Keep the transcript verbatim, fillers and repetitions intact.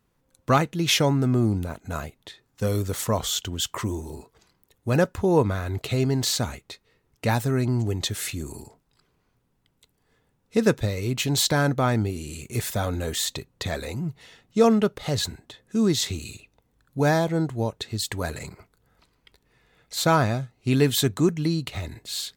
Brightly shone the moon that night, though the frost was cruel, when a poor man came in sight, gathering winter fuel. Hither, page, and stand by me, if thou know'st it telling, yonder peasant, who is he? Where and what his dwelling? Sire, he lives a good league hence,